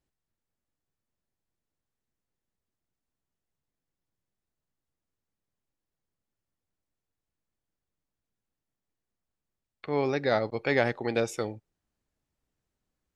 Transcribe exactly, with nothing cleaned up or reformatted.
Pô, legal, vou pegar a recomendação.